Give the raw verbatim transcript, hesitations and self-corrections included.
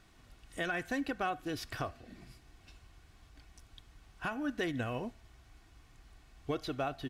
And I think about this couple. How would they know what's about to